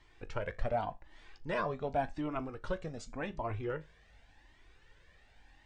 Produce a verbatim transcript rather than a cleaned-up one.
I try to cut out. Now we go back through and I'm going to click in this gray bar here.